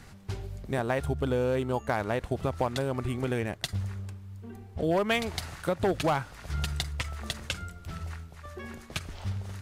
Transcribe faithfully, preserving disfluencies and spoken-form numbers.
เนี่ยไล่ทุบไปเลยมีโอกาสไล่ทุบสปอนเนอร์มันทิ้งไปเลยเนี่ยโอ้ยแม่งกระตุกว่ะ